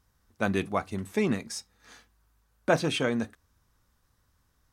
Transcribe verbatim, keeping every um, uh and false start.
than did Joaquin Phoenix, better showing the